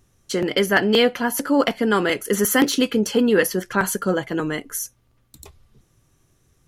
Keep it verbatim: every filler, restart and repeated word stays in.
is that neoclassical economics is essentially continuous with classical economics.